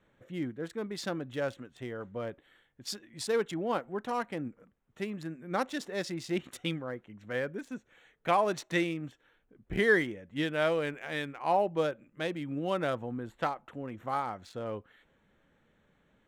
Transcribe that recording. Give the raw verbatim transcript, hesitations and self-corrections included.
few. There's going to be some adjustments here, but it's, you say what you want. We're talking teams, in not just S E C team rankings, man. This is college teams, period, you know, and, and all but maybe one of them is top twenty-five. So